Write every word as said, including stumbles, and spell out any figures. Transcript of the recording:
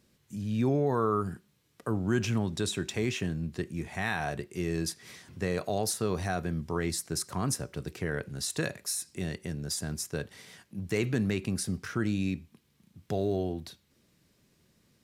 your original dissertation that you had is they also have embraced this concept of the carrot and the sticks in, in the sense that they've been making some pretty bold